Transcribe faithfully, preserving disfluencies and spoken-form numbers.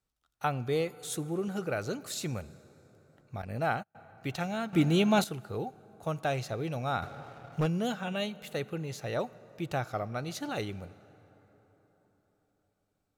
आं बे सुबुरुन होग्राजों खुसिमोन, मानोना बिथाङा बिनि मासुलखौ घन्टा हिसाबै नङा, मोन्नो हानाय फिथाइफोरनि सायाव बिथा खालामनानैसो लायोमोन।